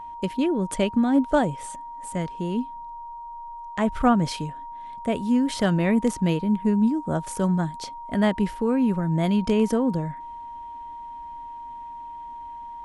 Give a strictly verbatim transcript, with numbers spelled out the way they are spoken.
"If you will take my advice," said he, "I promise you that you shall marry this maiden whom you love so much, and that before you are many days older."